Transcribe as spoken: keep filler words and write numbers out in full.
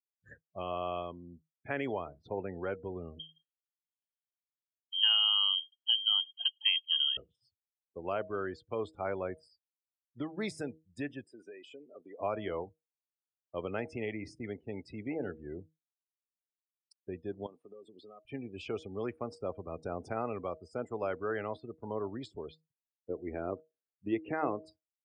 Um, Pennywise holding red balloons. The library's post highlights the recent digitization of the audio of a nineteen eighty Stephen King T V interview. They did one for those. It was an opportunity to show some really fun stuff about downtown and about the Central Library, and also to promote a resource that we have. The account